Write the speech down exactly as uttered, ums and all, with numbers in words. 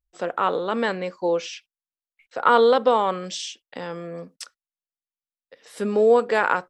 för alla människors, för alla barns um, förmåga att